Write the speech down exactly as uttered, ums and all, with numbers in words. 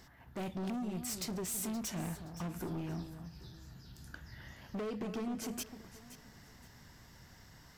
that leads to the center of the wheel. They begin to teach